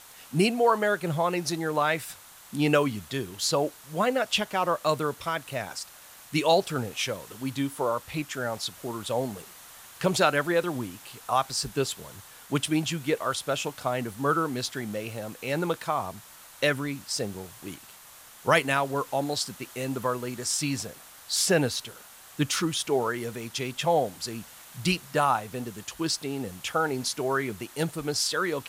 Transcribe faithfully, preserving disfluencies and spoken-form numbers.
Need more American Hauntings in your life? You know you do. So why not check out our other podcast, The Alternate Show, that we do for our Patreon supporters only. Comes out every other week, opposite this one, which means you get our special kind of murder, mystery, mayhem, and the macabre every single week. Right now, we're almost at the end of our latest season, Sinister, the true story of H H. Holmes, a deep dive into the twisting and turning story of the infamous serial